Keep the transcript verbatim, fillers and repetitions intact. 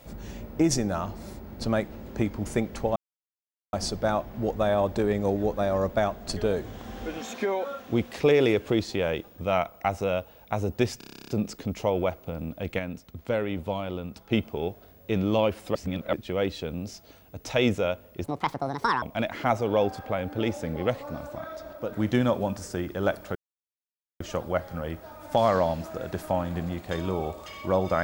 is enough to make people think twice about what they are doing or what they are about to do. We clearly appreciate that as a, as a distance control weapon against very violent people in life-threatening situations, a taser is more preferable than a firearm, and it has a role to play in policing. We recognise that. But we do not want to see electroshock weaponry, firearms that are defined in U K law, rolled out